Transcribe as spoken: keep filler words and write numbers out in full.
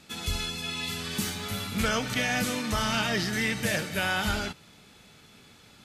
Não quero mais liberdade.